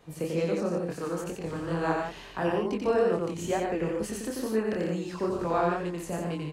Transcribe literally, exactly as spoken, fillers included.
consejeros o de personas que te van a dar algún tipo de noticia, pero pues este es un enredijo y probablemente sea beneficioso